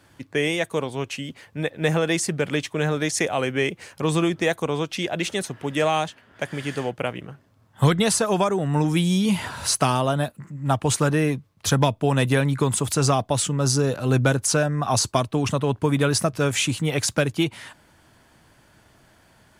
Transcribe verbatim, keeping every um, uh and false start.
ty jako rozhodčí, ne, nehledej si berličku, nehledej si alibi, rozhoduj ty jako rozhodčí a když něco poděláš, tak my ti to opravíme. Hodně se o VARu mluví, stále ne, naposledy třeba po nedělní koncovce zápasu mezi Libercem a Spartou, už na to odpovídali snad všichni experti.